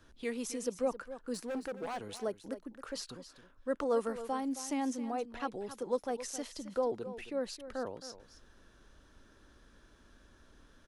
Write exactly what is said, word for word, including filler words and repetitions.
Here he sees a brook whose limpid waters, like liquid crystal, ripple over fine sands and white pebbles that look like sifted gold and purest pearls.